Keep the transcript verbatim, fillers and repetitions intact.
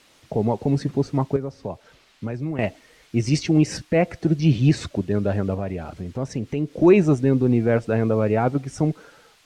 como, como se fosse uma coisa só. Mas não é. Existe um espectro de risco dentro da renda variável. Então, assim, tem coisas dentro do universo da renda variável que são